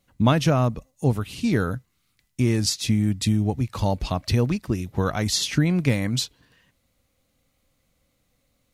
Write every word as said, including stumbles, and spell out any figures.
My job over here is to do what we call Poptail Weekly, where I stream games